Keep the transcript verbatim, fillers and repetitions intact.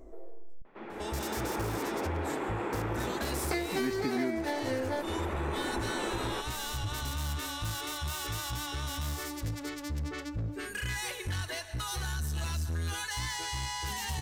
Reina de todas las flores.